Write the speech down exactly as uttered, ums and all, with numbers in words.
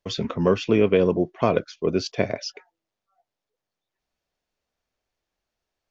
some commercially available products for this task.